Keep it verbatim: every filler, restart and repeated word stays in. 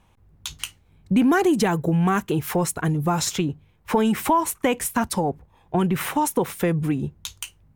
The manager go mark im first anniversary for im first tech startup on the first of February.